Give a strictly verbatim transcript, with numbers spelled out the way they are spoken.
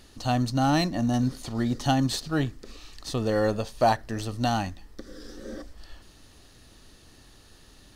times nine, and then three times three. So there are the factors of nine.